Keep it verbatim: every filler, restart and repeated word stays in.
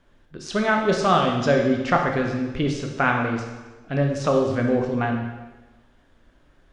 But swing out your signs, O ye traffickers in peace of families, and in the souls of immortal men.